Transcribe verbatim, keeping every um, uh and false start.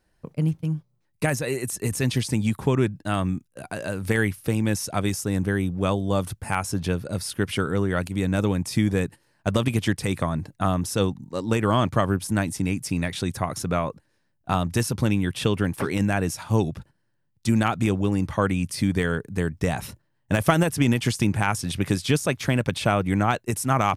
Anything? Guys, it's it's interesting. You quoted um, a, a very famous, obviously, and very well-loved passage of, of Scripture earlier. I'll give you another one, too, that I'd love to get your take on. Um, so later on, Proverbs nineteen eighteen actually talks about um, disciplining your children, for in that is hope. Do not be a willing party to their their death. And I find that to be an interesting passage, because just like train up a child, you're not. It's not